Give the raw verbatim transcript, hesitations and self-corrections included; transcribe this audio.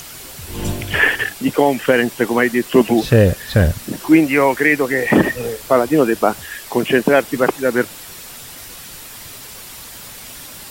di conference, come hai detto tu. Sì, sì. Quindi io credo che eh, Paladino debba concentrarsi partita per